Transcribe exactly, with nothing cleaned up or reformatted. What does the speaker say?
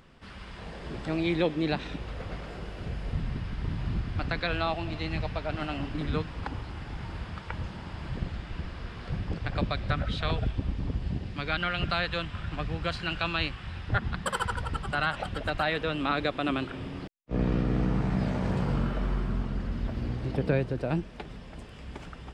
yung ilog nila. Matagal na akong hindi nakapag ano ng ilog, nakapagtampisaw. Mag-ano lang tayo doon, maghugas ng kamay. Tara, punta tayo doon, maaga pa naman. Dito tayo dadaan.